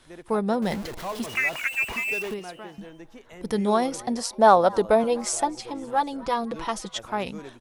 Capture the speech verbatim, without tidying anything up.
For a moment, he but the noise and the smell of the burning sent him running down the passage crying,